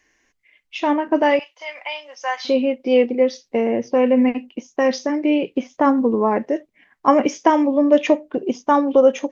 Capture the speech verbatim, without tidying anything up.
Şu ana kadar gittiğim en güzel şehir diyebilir, e, söylemek istersen bir İstanbul vardır. Ama İstanbul'un da çok İstanbul'da da çok